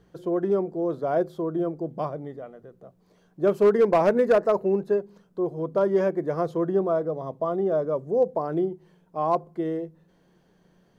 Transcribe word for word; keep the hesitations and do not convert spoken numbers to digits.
Sodium को, ज़ायद sodium को बाहर नहीं जाने देता। जब सोडियम बाहर नहीं जाता खून से तो होता यह है कि जहाँ सोडियम आएगा वहाँ पानी आएगा, वो पानी आपके